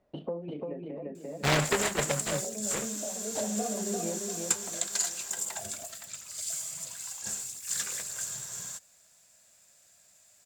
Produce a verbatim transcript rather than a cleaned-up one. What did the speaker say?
इसको भी लिख लेते हैं।